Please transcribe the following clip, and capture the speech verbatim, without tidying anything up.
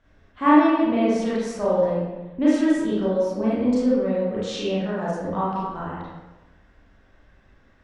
Having administered scolding, Mistress Eagles went into the room which she and her husband occupied.